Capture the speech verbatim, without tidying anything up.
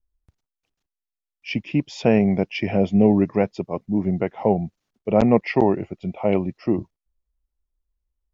She keeps saying that she has no regrets about moving back home, but I'm not sure if it's entirely true.